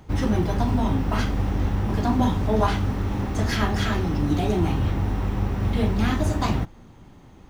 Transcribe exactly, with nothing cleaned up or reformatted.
คือมันก็ต้องบอกปะมันก็ต้องบอกเพราะว่าจะค้างคาอยู่อย่างนี้ได้ยังไงเดือนหน้าก็จะแต่ง